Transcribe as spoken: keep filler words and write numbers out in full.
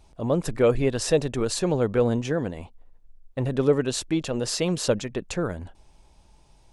A month ago he had assented to a similar bill in Germany, and had delivered a speech on the same subject at Turin.